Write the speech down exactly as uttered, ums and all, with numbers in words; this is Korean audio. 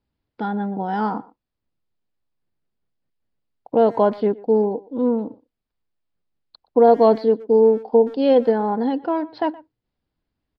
나는 거야. 그래가지고, 응, 그래가지고, 거기에 대한 해결책